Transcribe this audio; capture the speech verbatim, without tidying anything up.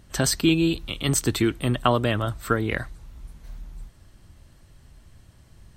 Tuskegee Institute in Alabama for a year.